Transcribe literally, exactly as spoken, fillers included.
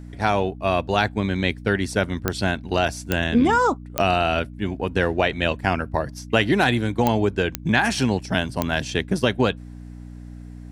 how uh, black women make thirty-seven percent less than no. uh, their white male counterparts. Like, you're not even going with the national trends on that shit. Because, like, what?